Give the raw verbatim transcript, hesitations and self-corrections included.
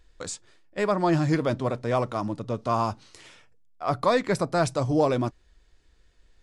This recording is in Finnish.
Ei varmaan ihan hirveän tuoretta jalkaa, mutta tota, kaikesta tästä huolimatta